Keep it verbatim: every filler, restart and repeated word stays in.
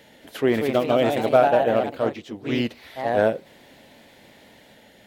three, and if you don't know anything about that, then I'd encourage you to read uh,